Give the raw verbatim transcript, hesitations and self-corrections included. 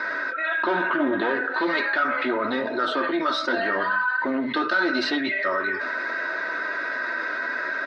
Conclude come campione la sua prima stagione, con un totale di sei vittorie.